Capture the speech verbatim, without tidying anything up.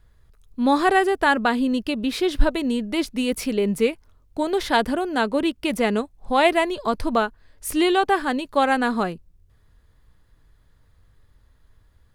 মহারাজা তাঁর বাহিনীকে বিশেষভাবে নির্দেশ দিয়েছিলেন যে, কোনও সাধারণ নাগরিককে যেন হয়রানি অথবা শ্লীলতাহানি করা না হয়।